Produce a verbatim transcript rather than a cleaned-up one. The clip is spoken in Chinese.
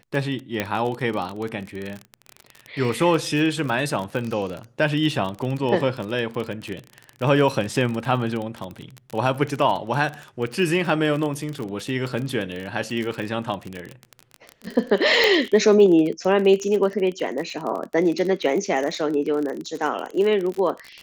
但是也还 OK 吧。我感觉有时候其实是蛮想奋斗的，但是一想工作会很累会很卷，然后又很羡慕他们这种躺平。我还不知道，我还我至今还没有弄清楚我是一个很卷的人还是一个很想躺平的人。那说明你从来没经历过特别卷的时候，等你真的卷起来的时候你就能知道了。因为如果